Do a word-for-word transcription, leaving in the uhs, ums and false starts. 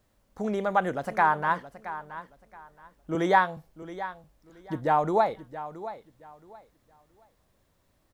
พรุ่งนี้มันวันหยุดราชการนะรู้หรือยังรู้หรือยังหยุดยาวด้วยหยุดยาวด้วย